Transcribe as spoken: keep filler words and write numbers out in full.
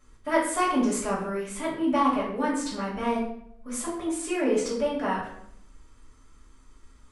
That second discovery sent me back at once to my bed with something serious to think of.